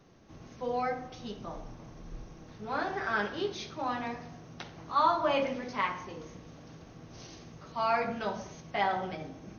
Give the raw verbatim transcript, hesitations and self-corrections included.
Four people. One on each corner, all waving for taxis. Cardinal Spellman.